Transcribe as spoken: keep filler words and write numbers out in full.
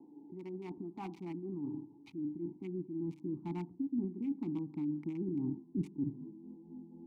Вероятно, также Аминор, чей представитель носил характерное греко-балканское имя Истер.